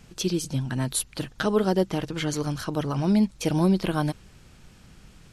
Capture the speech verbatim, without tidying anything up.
терезеден ғана түсіп тұр. Қабырғада тәртіп жазылған хабарлама мен термометр ғана.